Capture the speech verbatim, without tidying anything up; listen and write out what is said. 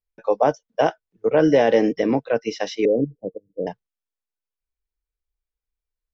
helburuetako bat da lurraldearen demokratizazioan sakontzea.